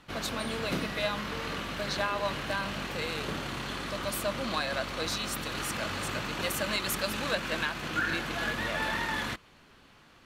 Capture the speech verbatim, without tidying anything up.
Pačmaniūlai, kaip ėjom, važiavom ten, tai tokio savumo ir atpažįsti viską, viską. Taip nesenai viskas buvę, tie metai greitai prabėgo.